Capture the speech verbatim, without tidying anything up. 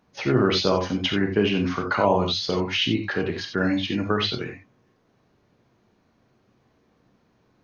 threw herself into revision for college so she could experience university.